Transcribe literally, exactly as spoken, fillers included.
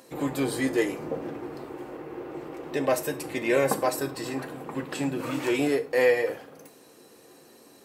Curte os vídeos aí. Tem bastante criança, bastante gente curtindo o vídeo aí. É...